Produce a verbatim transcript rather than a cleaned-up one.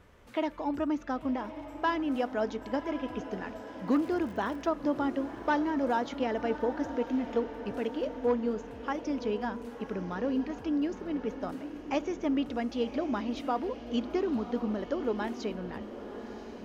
ఇక్కడ కాంప్రమైజ్ కాకుండా pan India ప్రాజెక్టుగా తెరకెక్కిస్తున్నాడు. గుంటూరు బ్యాక్ డ్రాప్ తో పాటు పల్నాడు రాజకీయాలపై ఫోకస్ పెట్టినట్లు ఇప్పటికే ఓ న్యూస్ హల్చల్ చేయగా ఇప్పుడు మరో ఇంట్రెస్టింగ్ న్యూస్ వినిపిస్తోంది. ఎస్ఎస్ఎంబి ట్వంటీ ఎయిట్ లో మహేష్ బాబు ఇద్దరు ముద్దుగుమ్మలతో రొమాన్స్ చేయనున్నాడు.